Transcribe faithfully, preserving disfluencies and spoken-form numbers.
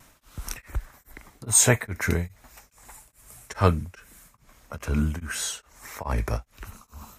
The secretary tugged at a loose fibre.